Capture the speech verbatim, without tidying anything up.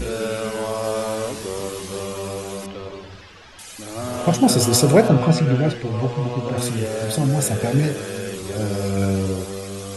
Franchement, ça, ça devrait être un principe de base pour beaucoup, beaucoup de personnes. Comme ça, au moins, ça permet euh,